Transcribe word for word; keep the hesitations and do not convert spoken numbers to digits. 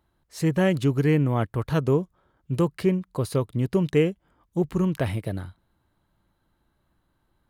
ᱥᱮᱫᱟᱭ ᱡᱩᱜᱽᱨᱮ ᱱᱚᱣᱟ ᱴᱚᱴᱷᱟ ᱫᱚ ᱫᱚᱠᱠᱷᱤᱱ ᱠᱳᱥᱚᱠ ᱧᱩᱛᱩᱢ ᱛᱮ ᱩᱯᱨᱩᱢ ᱛᱟᱦᱮᱸ ᱠᱟᱱᱟ ᱾